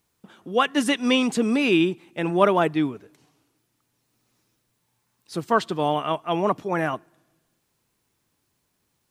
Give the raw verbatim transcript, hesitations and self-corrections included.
What does it mean to me, and what do I do with it? So first of all, I, I want to point out